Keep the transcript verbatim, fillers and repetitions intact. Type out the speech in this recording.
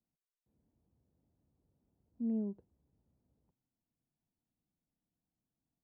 милд